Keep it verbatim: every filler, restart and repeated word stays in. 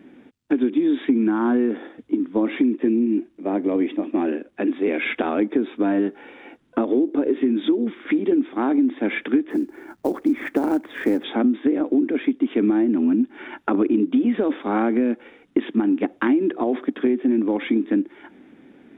Also dieses Signal in Washington war, glaube ich, nochmal ein sehr starkes, weil Europa ist in so vielen Fragen zerstritten. Auch die Staatschefs haben sehr unterschiedliche Meinungen, aber in dieser Frage ist man geeint aufgetreten in Washington.